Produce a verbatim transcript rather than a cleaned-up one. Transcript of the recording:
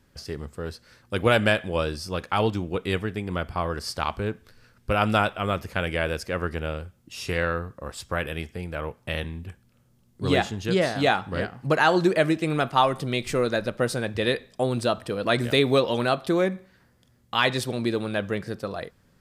statement first. Like what I meant was like I will do what, everything in my power to stop it, but I'm not I'm not the kind of guy that's ever gonna share or spread anything that'll end relationships. Yeah, yeah, yeah. Right? yeah. But I will do everything in my power to make sure that the person that did it owns up to it. Like yeah. they will own up to it. I just won't be the one that brings it to light.